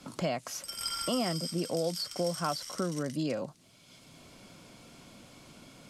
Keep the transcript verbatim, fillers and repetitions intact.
picks, and the Old Schoolhouse Crew review.